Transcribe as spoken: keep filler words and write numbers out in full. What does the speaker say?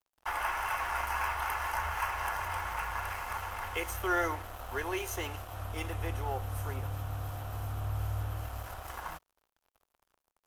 It's through releasing individual freedom.